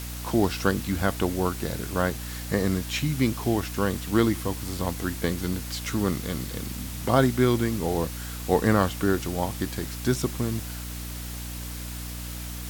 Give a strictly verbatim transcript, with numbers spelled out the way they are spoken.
core strength, you have to work at it, right? And achieving core strength really focuses on three things, and it's true in, in, in bodybuilding or or in our spiritual walk. It takes discipline,